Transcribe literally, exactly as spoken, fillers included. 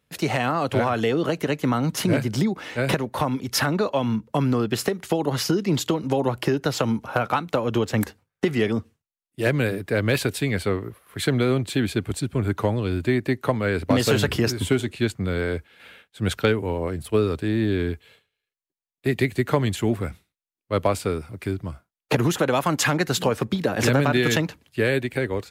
herre, og du ja. har lavet rigtig, rigtig mange ting ja. i dit liv. Ja. Kan du komme i tanke om, om noget bestemt, hvor du har siddet i en stund, hvor du har kedet dig, som har ramt dig, og du har tænkt, det virkede? Ja, men der er masser af ting. Altså, for eksempel lavede en tv-serie på et tidspunkt, der hed Kongeriget. Det, det kom altså bare... Med Søs og Kirsten. Søs og Kirsten, øh, som jeg skrev og instruerede, og det, øh, det, det, det kom i en sofa, hvor jeg bare sad og kedede mig. Kan du huske, hvad det var for en tanke, der strøg forbi dig? Altså, Jamen, hvad var det, det, du tænkte? Ja, det kan jeg godt.